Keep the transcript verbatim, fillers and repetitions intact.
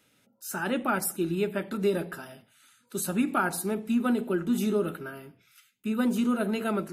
सारे पार्ट्स के लिए फैक्टर दे रखा है, तो सभी पार्ट्स में P one equal to zero रखना है। पी वन जीरो रखने का मतलब